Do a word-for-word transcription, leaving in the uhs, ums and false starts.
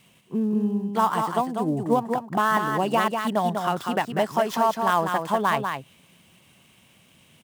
เราอาจจะต้องอยู่ร่วมกับบ้านหรือว่าญาติพี่น้องเขาที่แบบไม่ค่อยชอบเราสักเท่าไหร่